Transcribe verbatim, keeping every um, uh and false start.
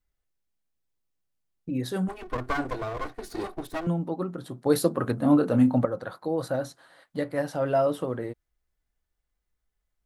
Y eso es muy importante. La verdad es que estoy ajustando un poco el presupuesto porque tengo que también comprar otras cosas, ya que has hablado sobre